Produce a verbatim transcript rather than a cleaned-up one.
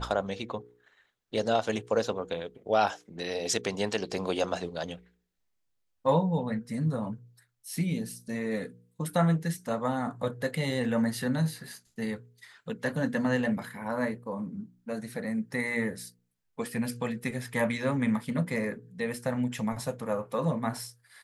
viajar a México y andaba feliz por eso, porque, guau, de ese pendiente lo tengo ya más de un año. Oh, entiendo. Sí, este, justamente estaba, ahorita que lo mencionas, este, ahorita con el tema de la embajada y con las diferentes cuestiones políticas que ha habido, me imagino que debe estar mucho más saturado todo, más.